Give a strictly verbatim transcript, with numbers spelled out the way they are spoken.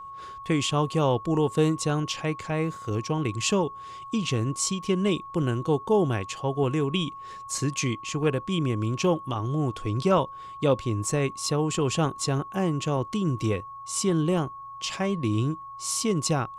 退烧药布洛芬将拆开盒装零售，一人七天内不能够购买超过六粒。此举是为了避免民众盲目囤药，药品在销售上将按照定点、限量、拆零、限价